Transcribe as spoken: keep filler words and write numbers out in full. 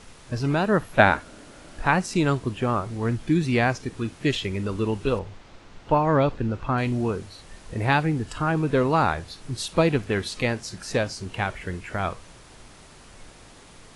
As a matter of fact, Patsy and Uncle John were enthusiastically fishing in the Little Bill, far up in the pine woods, and having the time of their lives in spite of their scant success in capturing trout.